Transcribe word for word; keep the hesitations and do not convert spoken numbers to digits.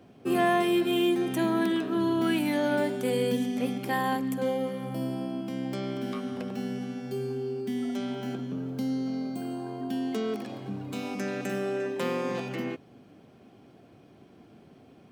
E hai vinto il buio del peccato.